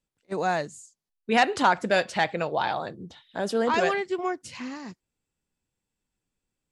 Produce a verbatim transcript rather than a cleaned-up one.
It was. We hadn't talked about tech in a while, and I was really into I it. I want to do more tech.